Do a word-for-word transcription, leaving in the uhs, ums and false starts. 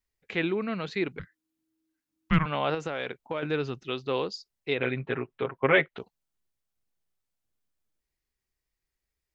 que el uno no sirve, pero no vas a saber cuál de los otros dos era el interruptor correcto.